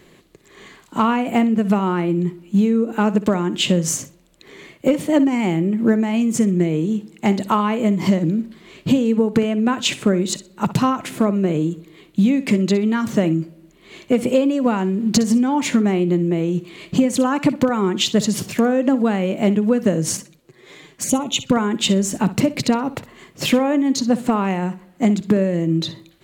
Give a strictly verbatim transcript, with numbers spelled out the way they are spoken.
I am the vine, you are the branches. If a man remains in me, and I in him, he will bear much fruit. Apart from me, you can do nothing. If anyone does not remain in me, he is like a branch that is thrown away and withers. Such branches are picked up, thrown into the fire, and burned.